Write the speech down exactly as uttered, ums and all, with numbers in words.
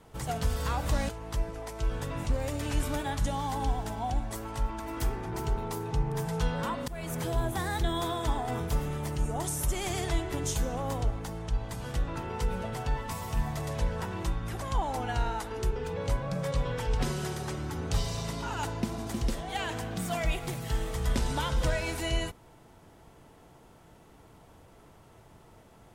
So I'll pray, praise when I don't. I'll praise cause I know you're still in control. Come on, uh, uh yeah, sorry. My praise is